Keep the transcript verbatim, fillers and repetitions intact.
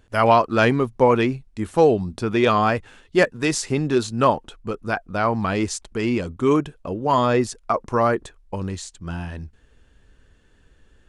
Thou art lame of body, deformed to the eye, yet this hinders not but that thou mayest be a good, a wise, upright, honest man.